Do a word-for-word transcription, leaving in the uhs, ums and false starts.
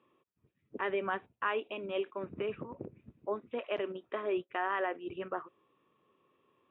Además hay en el concejo once ermitas dedicadas a la Virgen bajo su nombre.